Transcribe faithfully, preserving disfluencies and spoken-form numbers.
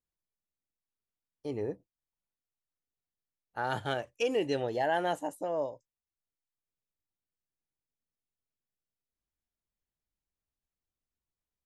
N？ ああー、N でもやらなさそ